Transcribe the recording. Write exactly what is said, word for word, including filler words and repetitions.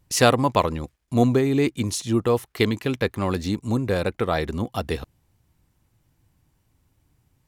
ശർമ്മ പറഞ്ഞു, മുംബൈയിലെ institute of chemical technology മുൻ ഡയറക്ടർ ആയിരുന്നു അദ്ദേഹം.